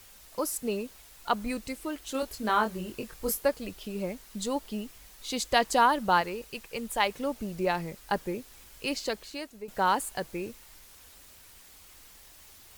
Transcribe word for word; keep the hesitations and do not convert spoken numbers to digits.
ਉਸ ਨੇ ਏ beautiful truth ਨਾਂ ਦੀ ਇੱਕ ਪੁਸਤਕ ਲਿਖੀ ਹੈ ਜੋ ਕੀ ਸ਼ਿਸ਼ਟਾਚਾਰ ਬਾਰੇ ਇੱਕ ਐਨਸਾਈਕਲੋਪੀਡੀਆ ਹੈ ਅਤੇ ਇਹ ਸ਼ਖਸੀਅਤ ਵਿਕਾਸ ਅਤੇ